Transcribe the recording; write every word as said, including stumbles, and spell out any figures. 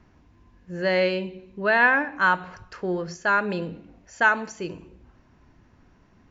They were up to something.